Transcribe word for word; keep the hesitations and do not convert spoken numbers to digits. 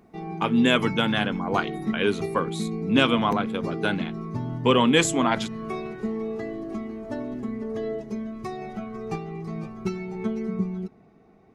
I've never done that in my life. It is a first. Never in my life have I done that. But on this one, I just